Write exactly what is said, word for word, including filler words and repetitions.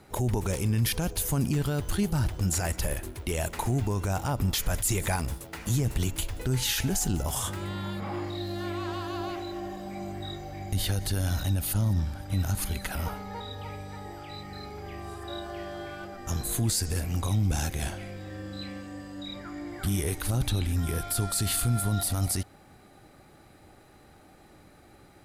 Coburger Innenstadt von ihrer privaten Seite. Der Coburger Abendspaziergang. Ihr Blick durchs Schlüsselloch. Ich hatte eine Farm in Afrika. Am Fuße der Ngongberge. Die Äquatorlinie zog sich fünfundzwanzig